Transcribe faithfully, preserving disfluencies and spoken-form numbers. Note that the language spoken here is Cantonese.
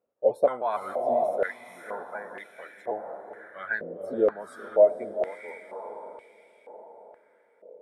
我生話佢知石而路係你群操，但係唔知有冇小花經過。